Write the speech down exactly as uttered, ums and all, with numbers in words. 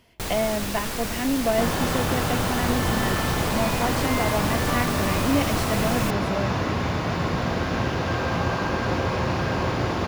و خب همین باعث میشه که فکر کنم میتونن محتاجشن و راحت تر کنن. این اشتباه بزرگه.